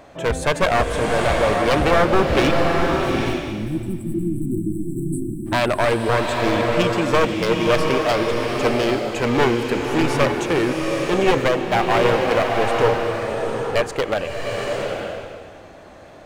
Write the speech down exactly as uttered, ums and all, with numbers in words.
To set it up so then that way the envelope will beep, and I want the P T Z here, the S D eight, to move to move to preset two in the event that I open up this door. Let's get ready.